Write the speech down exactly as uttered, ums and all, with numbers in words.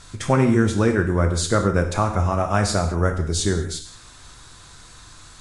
Twenty years later do I discover that Takahata Isao directed the series.